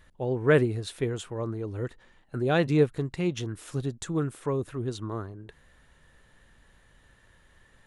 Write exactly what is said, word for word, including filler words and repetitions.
Already his fears were on the alert, and the idea of contagion flitted to and fro through his mind.